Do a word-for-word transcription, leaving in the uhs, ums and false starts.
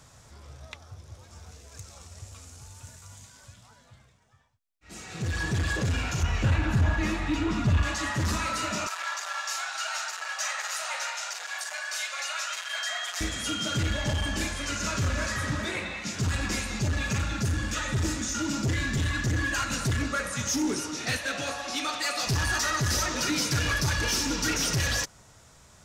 Er ist der Boss, die macht erst auf Wasser, dann auf Freunde, die ich dann mal zweite Schule bin.